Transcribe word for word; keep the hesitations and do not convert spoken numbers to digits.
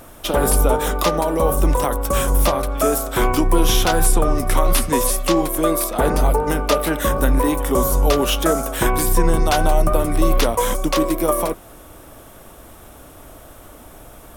Scheiße, komm mal auf dem Takt. Fakt ist, du bist scheiße und kannst nichts. Du willst einatmen, Battle, dann leg los. Oh stimmt, wir sind in einer anderen Liga. Du billiger Ver